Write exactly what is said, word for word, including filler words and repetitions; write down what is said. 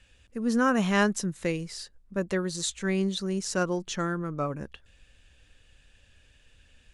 It was not a handsome face, but there was a strangely subtle charm about it.